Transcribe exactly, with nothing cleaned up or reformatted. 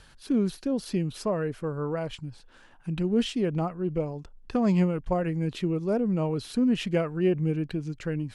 Sue still seemed sorry for her rashness, and to wish she had not rebelled, telling him at parting that she would let him know as soon as she got readmitted to the training